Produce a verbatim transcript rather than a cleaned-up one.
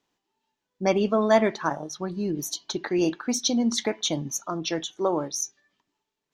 Medieval letter tiles were used to create Christian inscriptions on church floors.